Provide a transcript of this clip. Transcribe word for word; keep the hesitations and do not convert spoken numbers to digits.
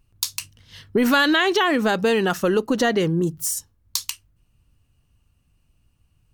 River Niger and River Benue na for Lokoja dem meet.